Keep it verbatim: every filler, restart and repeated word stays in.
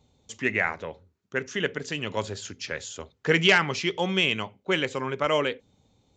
spiegato per filo e per segno cosa è successo. Crediamoci o meno, quelle sono le parole